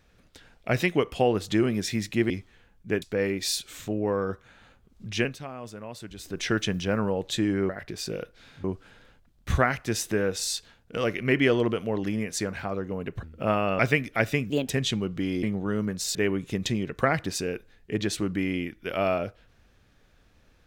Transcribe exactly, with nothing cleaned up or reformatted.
I think what Paul is doing is he's giving that space for Gentiles and also just the church in general to practice it. Practice this, like maybe a little bit more leniency on how they're going to. Uh, I think I think the intention would be room and they would continue to practice it. It just would be uh,